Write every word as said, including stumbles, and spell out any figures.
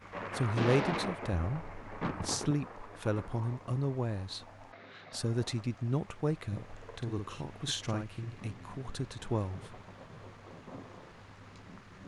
So he laid himself down, and sleep fell upon him unawares, so that he did not wake up till the clock was striking a quarter to twelve.